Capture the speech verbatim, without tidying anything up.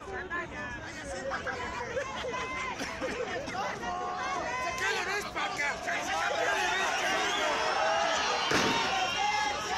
¿Qué le ves, Paca?